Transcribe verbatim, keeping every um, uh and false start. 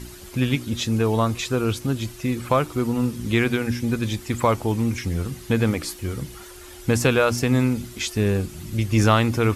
Lilik içinde olan kişiler arasında ciddi fark ve bunun geri dönüşünde de ciddi fark olduğunu düşünüyorum. Ne demek istiyorum? Mesela senin işte bir design tarafı